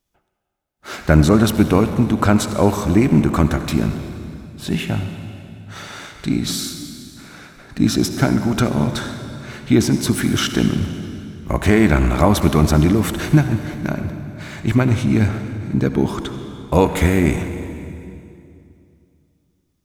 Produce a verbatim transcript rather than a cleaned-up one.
Dann soll das bedeuten, du kannst auch Lebende kontaktieren. Sicher. Dies... dies ist kein guter Ort. Hier sind zu viele Stimmen. Okay, dann raus mit uns an die Luft. Nein, nein. Ich meine hier, in der Bucht. Okay.